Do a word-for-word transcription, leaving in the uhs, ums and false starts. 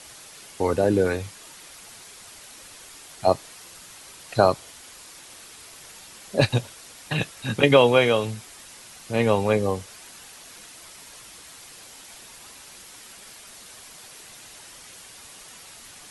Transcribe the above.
โอ้ได้เลยครับครับไม่งงไม่งงไม่งงไม่งง